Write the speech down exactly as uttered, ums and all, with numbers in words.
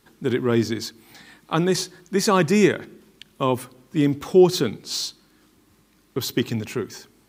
that it raises. And this, this idea of the importance of speaking the truth.